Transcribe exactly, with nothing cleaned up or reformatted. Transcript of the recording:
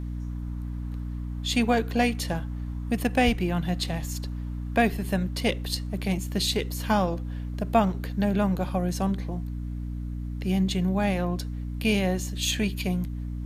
She woke later, with the baby on her chest, both of them tipped against the ship's hull, the bunk no longer horizontal. The engine wailed, gears shrieking,